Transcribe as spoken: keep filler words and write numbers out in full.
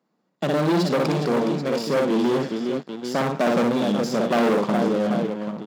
Analysts looking to make sure believe some tightening in the supply will continue.